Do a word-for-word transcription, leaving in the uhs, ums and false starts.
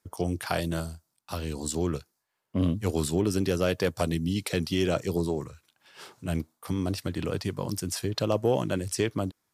keine Aerosole. Mhm. Aerosole sind ja seit der Pandemie, kennt jeder Aerosole. Und dann kommen manchmal die Leute hier bei uns ins Filterlabor und dann erzählt man,